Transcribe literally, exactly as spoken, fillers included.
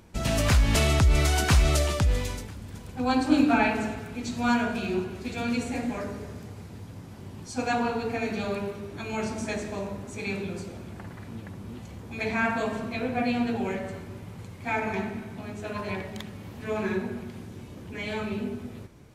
I want to invite each one of you to join this effort so that way we can enjoy a more successful City of Louisville. On behalf of everybody on the board, Carmen, who is over there, Ronan, Naomi,